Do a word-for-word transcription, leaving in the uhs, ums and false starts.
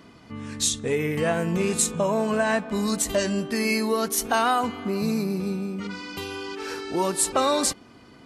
虽然你从来不曾对我着迷，我从